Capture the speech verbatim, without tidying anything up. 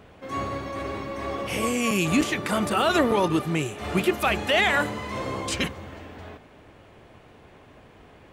Hey, you should come to Otherworld with me. We can fight there.